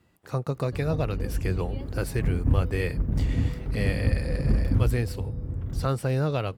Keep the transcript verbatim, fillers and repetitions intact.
間隔空けながらですけど出せるまで、えーまあ、前走さんさいながら